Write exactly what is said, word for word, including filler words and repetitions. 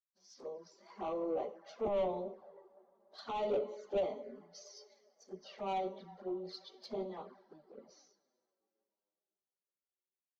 muscles have electoral pilot stems to try to boost turnout figures.